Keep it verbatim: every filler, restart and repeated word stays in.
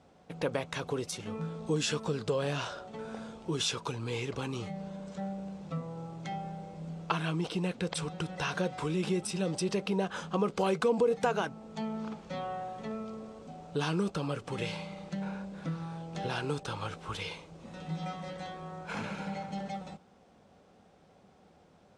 একটা ব্যাখ্যা করেছিল, ওই সকল দয়া, ওই সকল মেহেরবানি। আর আমি কিনা একটা ছোট্ট তাগাদ ভুলে গিয়েছিলাম, যেটা কিনা আমার পয়গম্বরের তাগাদ। লানত আমার পুরে, লানত আমার পুরে।